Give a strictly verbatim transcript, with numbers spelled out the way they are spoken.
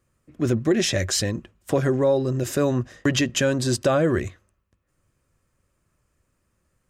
with a British accent for her role in the film Bridget Jones's Diary.